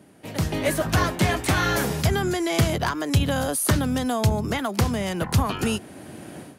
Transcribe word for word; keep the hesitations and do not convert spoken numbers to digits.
It's about damn time. In a minute, I'ma need a sentimental man or woman to pump me.